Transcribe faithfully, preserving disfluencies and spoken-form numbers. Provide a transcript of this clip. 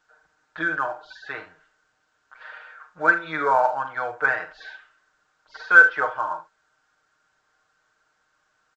do not sin. When you are on your beds, search your heart.